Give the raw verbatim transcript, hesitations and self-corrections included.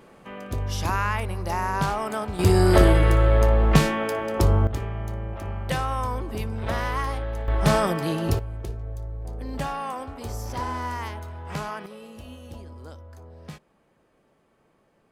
Shining down on you. Don't be mad, honey. Don't be sad, honey. Look.